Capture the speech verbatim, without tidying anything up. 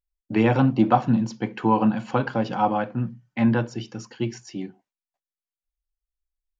Während die Waffeninspektoren erfolgreich arbeiten, ändert sich das Kriegsziel.